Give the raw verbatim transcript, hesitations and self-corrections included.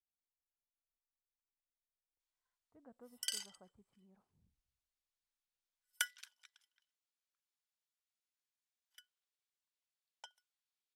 Ты готовишься захватить мир.